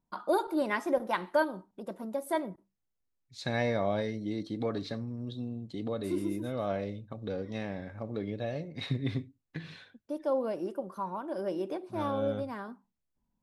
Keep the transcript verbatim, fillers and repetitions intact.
Ướt thì nó sẽ được giảm cân để chụp hình cho xinh. Sai rồi, vậy chị body xăm, chị body nói rồi không được nha, không được như thế. Cái câu gợi ý cũng khó nữa, gợi ý tiếp theo đi Ờ, nào.